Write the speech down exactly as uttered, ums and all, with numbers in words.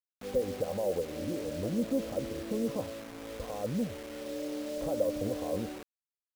被假冒伪劣农资产品封号，他怒，看到同行